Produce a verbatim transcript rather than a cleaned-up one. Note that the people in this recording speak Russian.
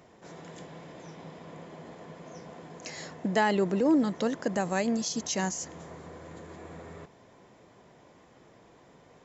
Да, люблю, но только давай не сейчас.